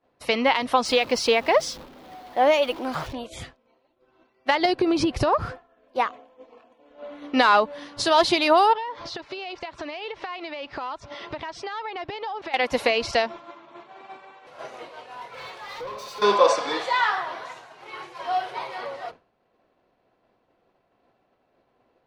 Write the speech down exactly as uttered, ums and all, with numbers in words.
Vinden en van Circus Circus? Dat weet ik nog niet. Wel leuke muziek, toch? Ja. Nou, zoals jullie horen, Sophie heeft echt een hele fijne week gehad. We gaan snel weer naar binnen om verder te feesten. Stilte alstublieft.